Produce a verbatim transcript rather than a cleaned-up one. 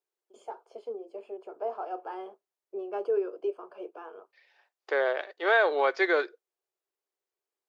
想，其实你就是准备好要搬，你应该就有地方可以搬了。对，因为我这个